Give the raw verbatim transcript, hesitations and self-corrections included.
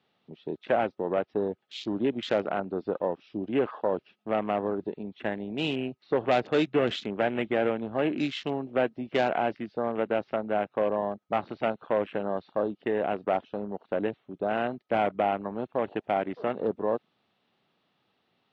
میشه، چه از بابت شوری بیش از اندازه آب، شوری خاک و موارد این چنینی صحبت‌هایی داشتیم و نگرانی‌های ایشون و دیگر عزیزان و دستاندرکاران، مخصوصا کارشناس‌هایی که از بخش‌های مختلف بودند، در برنامه پارک پریسان ابراز